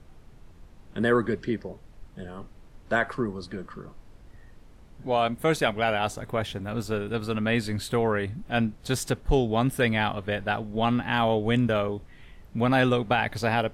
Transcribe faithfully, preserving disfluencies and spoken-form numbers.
And they were good people, you know. That crew was good crew. Well, I'm, firstly, I'm glad I asked that question. That was a that was an amazing story. And just to pull one thing out of it, that one hour window, when I look back, because I had a